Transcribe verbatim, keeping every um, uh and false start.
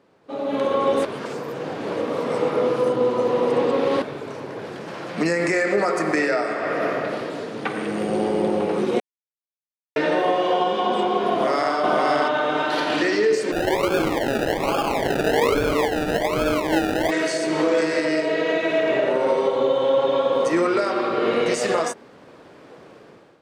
Munyenge mu matimbeya Diola,